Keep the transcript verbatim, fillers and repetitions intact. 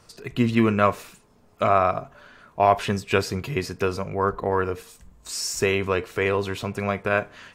give you enough uh, options just in case it doesn't work or the f save like fails or something like that.